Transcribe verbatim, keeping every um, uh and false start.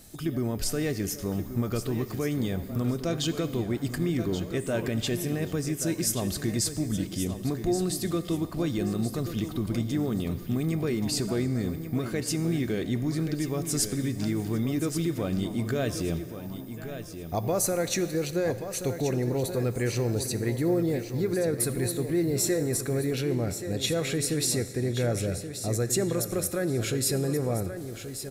К любым обстоятельствам мы готовы к войне, но мы также готовы и к миру. Это окончательная позиция Исламской Республики. Мы полностью готовы к военному конфликту в регионе. Мы не боимся войны. Мы хотим мира и будем добиваться справедливого мира в Ливане и Газе. Аббас Аракчи утверждает, что корнем роста напряженности в регионе являются преступления сионистского режима, начавшиеся в секторе Газа, а затем распространившиеся на Ливан.